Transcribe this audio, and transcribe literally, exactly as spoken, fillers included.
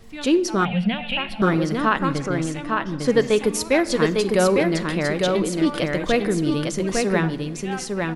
James Mott was now prospering in the cotton business, so that they could spare time to go in their carriage and speak at the Quaker meetings and the surroundings.